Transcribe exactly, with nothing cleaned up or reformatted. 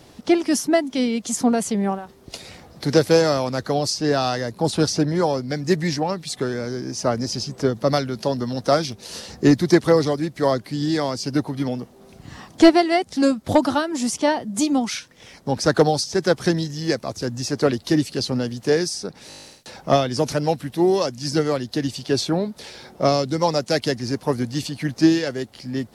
Quelques semaines qui sont là, ces murs-là. Tout à fait, on a commencé à construire ces murs même début juin puisque ça nécessite pas mal de temps de montage et tout est prêt aujourd'hui pour accueillir ces deux Coupes du Monde. Quel va être le programme jusqu'à dimanche ? Donc ça commence cet après-midi à partir de dix-sept heures les qualifications de la vitesse. Euh, les entraînements plutôt, à dix-neuf heures les qualifications. Euh, demain on attaque avec les épreuves de difficulté avec les